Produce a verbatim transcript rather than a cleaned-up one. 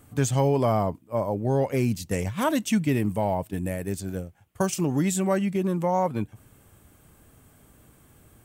this whole uh, uh, World AIDS Day. How did you get involved in that? Is it a personal reason why you get involved? And